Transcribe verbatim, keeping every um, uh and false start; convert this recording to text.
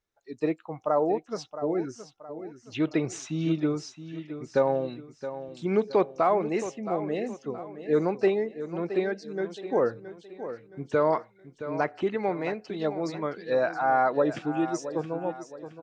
eu teria que comprar outras coisas, de utensílios, então, que no total, nesse momento, eu não tenho, eu não tenho a meu dispor. Então, naquele momento, em alguns, é, a, o iFood ele se tornou uma,